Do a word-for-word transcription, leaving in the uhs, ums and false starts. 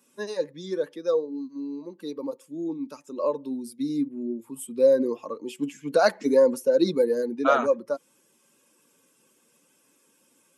صينية كبيرة كده وممكن يبقى مدفون تحت الأرض وزبيب وفول سوداني وحرق مش مش متأكد يعني بس تقريبا يعني دي الأجواء آه. بتاعته.